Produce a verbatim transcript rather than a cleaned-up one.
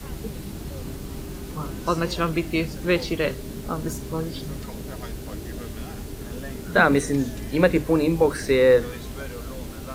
Odmah će vam biti veći red, desetgodišnji. Da, mislim, imati pun inbox je